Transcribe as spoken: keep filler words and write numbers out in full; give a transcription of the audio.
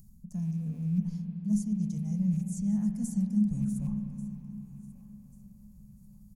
Room, la sede generalizia a Castel Gandolfo.